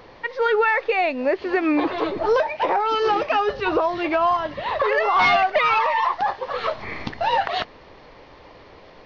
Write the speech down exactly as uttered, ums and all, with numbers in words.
actually working. This is a... Look at Carolyn, look how it's just holding on.